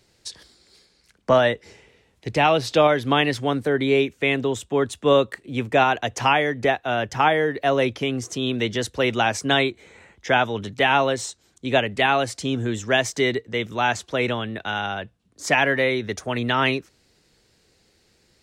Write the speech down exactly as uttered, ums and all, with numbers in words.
But the Dallas Stars minus one thirty-eight, FanDuel Sportsbook. You've got a tired, uh, tired L A Kings team. They just played last night, traveled to Dallas. You got a Dallas team who's rested. They've last played on uh, Saturday, the twenty-ninth.